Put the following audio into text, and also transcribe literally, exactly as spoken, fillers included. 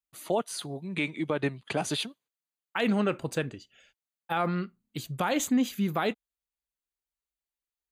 bevorzugen gegenüber dem klassischen? hundertprozentig. Ähm, ich weiß nicht, wie weit